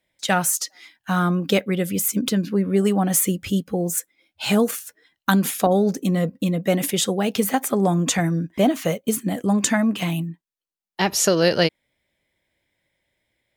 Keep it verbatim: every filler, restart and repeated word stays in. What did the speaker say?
just um, get rid of your symptoms. We really want to see people's health unfold in a in a beneficial way, because that's a long-term benefit, isn't it? Long-term gain. Absolutely.